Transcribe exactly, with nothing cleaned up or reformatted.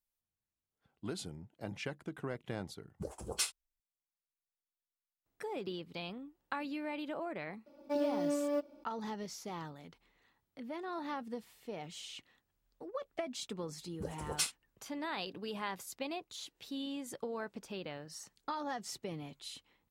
Listen and check the correct answer. Good evening. Are you ready to order? Yes, I'll have a salad. Then I'll have the fish. What vegetables do you have? Tonight we have spinach, peas, or potatoes. I'll have spinach.